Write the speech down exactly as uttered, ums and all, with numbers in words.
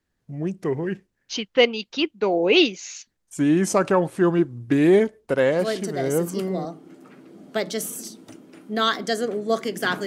Muito ruim. Titanic dois? Sim, só que é um filme B, trash Go into this, it's mesmo. equal. But just not, it doesn't look exactly